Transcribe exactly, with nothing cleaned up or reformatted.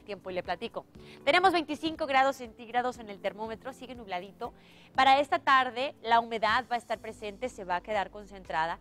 tiempo y le platico. Tenemos veinticinco grados centígrados en el termómetro, sigue nubladito. Para esta tarde la humedad va a estar presente, se va a quedar concentrada.